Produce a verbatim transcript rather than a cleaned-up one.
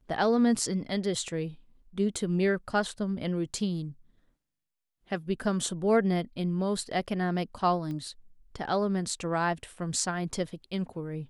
The elements in industry, due to mere custom and routine, have become subordinate in most economic callings to elements derived from scientific inquiry.